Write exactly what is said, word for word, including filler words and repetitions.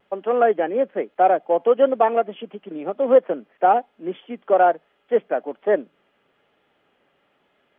মন্ত্রণালয় জানিয়েছে তারা কতজন বাংলাদেশি থেকে নিহত হয়েছেন তা নিশ্চিত করার চেষ্টা করছেন।